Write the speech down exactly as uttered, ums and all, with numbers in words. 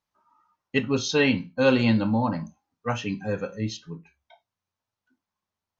It was seen early in the morning rushing over eastward.